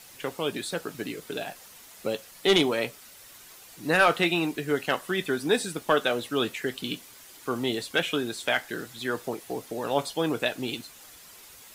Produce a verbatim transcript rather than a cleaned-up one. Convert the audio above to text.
which I'll probably do a separate video for that. But anyway, now taking into account free throws, and this is the part that was really tricky for me, especially this factor of zero point four four, and I'll explain what that means.